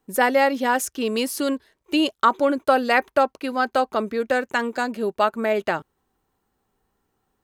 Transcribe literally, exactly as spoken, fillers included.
जाल्यार ह्या स्किमीसून तीं आपूण तो लॅपटॉप किंवा तो कंप्युटर तांकां घेवपाक मेळटा.